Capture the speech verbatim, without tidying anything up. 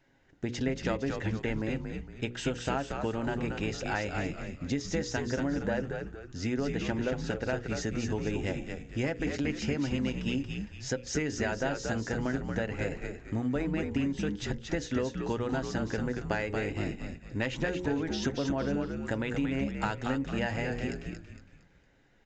पिछले चौबीस घंटे में एक सौ सात कोरोना के केस आए हैं, जिससे संक्रमण दर जीरो दशमलव सत्रह फीसदी हो गई है। यह पिछले छह महीने की सबसे ज्यादा संक्रमण दर है। मुंबई में तीन सौ छत्तीस लोग कोरोना संक्रमित पाए गए हैं। National Covid super model committee ने आकलन किया है कि